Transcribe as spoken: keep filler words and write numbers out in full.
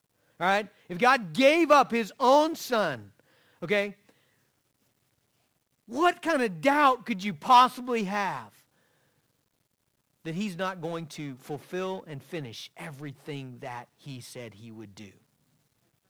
All right? If God gave up his own son, okay, what kind of doubt could you possibly have that he's not going to fulfill and finish everything that he said he would do?